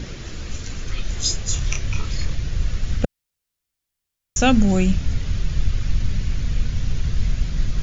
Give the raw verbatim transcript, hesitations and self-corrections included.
собой